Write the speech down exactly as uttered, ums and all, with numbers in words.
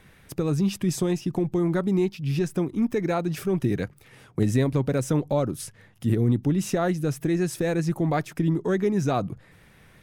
pelas instituições que compõem um gabinete de gestão integrada de fronteira. Um exemplo é a Operação Horus, que reúne policiais das três esferas e combate o crime organizado.